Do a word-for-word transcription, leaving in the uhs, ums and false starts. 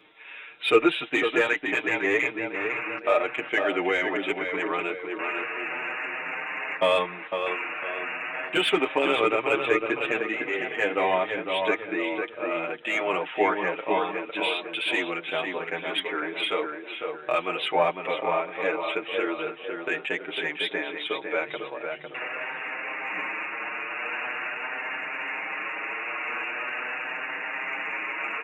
So this is the so static pending A, uh, configured the way I would typically run it. Um, um, just for the fun of it, I'm going to take the ten D head off and stick the uh, D one oh four head on just to see what it sounds like. I'm just curious. So I'm going to swap uh, heads since they're the, they take the same stand. So back and forth.